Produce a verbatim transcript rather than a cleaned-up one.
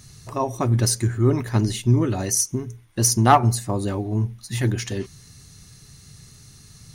Der Verbraucher wie das Gehirn kann sich nur leisten, wessen Nahrungsversorgung sichergestellt ist.